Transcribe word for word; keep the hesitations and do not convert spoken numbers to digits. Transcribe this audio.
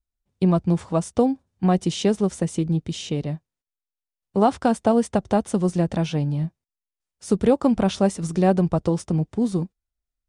И, мотнув хвостом, мать исчезла в соседней пещере. Лавка осталась топтаться возле отражения. С упреком прошлась взглядом по толстому пузу